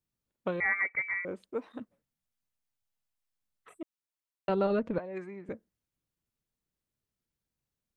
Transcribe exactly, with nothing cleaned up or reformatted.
بس الله لا تبقى لذيذة.